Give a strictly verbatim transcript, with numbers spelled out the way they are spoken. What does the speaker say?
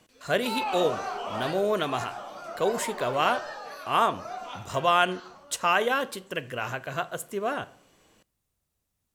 हरिः ओम् नमो नमः कौशिक वा आम् भवान् छायाचित्रग्राहकः अस्ति वा